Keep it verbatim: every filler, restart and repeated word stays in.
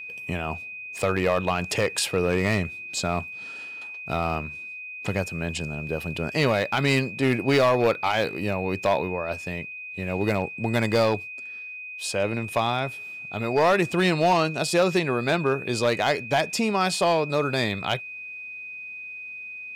you know, thirty-yard line ticks for the game. So, um, forgot to mention that I'm definitely doing it. Anyway, I mean, dude, we are what I, you know, what we thought we were, I think. You know, we're going to we're gonna go seven and five. I mean, we're already three and one. That's the other thing to remember is, like, I that team I saw at Notre Dame, I